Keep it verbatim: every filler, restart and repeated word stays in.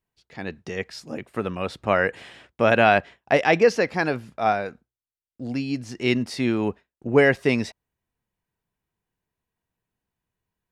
kind of dicks, like for the most part. But uh, I, I guess that kind of uh, leads into where things